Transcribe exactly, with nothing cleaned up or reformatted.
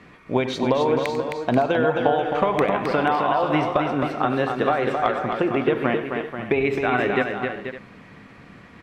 which loads another whole program. So now all of these buttons on this device are completely different based on a different